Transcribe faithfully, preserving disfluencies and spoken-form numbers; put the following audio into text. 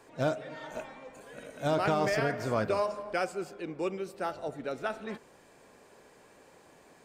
Herr, Herr Man Kaas, merkt weiter. doch, dass es im Bundestag auch wieder sachlich